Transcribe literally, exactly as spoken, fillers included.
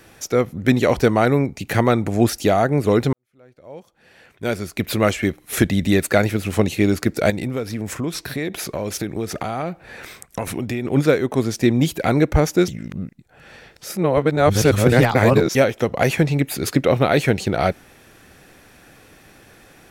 Da bin ich auch der Meinung, die kann man bewusst jagen, sollte man vielleicht auch. Also es gibt zum Beispiel, für die, die jetzt gar nicht wissen, wovon ich rede, es gibt einen invasiven Flusskrebs aus den U S A, auf den unser Ökosystem nicht angepasst ist. Das ist noch aber eine vielleicht ja, ja, ich glaube, Eichhörnchen gibt es, es gibt auch eine Eichhörnchenart.